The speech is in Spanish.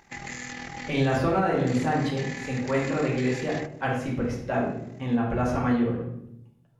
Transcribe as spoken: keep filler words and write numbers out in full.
En la zona del ensanche se encuentra la iglesia arciprestal en la plaza mayor.